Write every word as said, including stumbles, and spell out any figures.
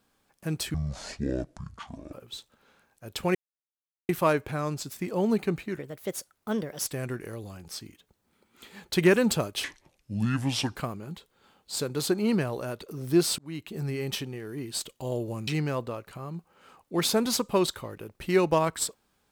and two floppy drives. At twenty-five pounds, it's the only computer that fits under a standard airline seat. To get in touch, leave us a comment, send us an email at This Week in the Ancient Near East, all one, gmail dot com, or send us a postcard at P O Box